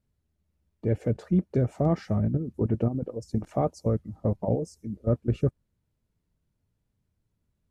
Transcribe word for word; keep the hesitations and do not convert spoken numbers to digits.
Der Vertrieb der Fahrscheine wurde damit aus den Fahrzeugen heraus in örtliche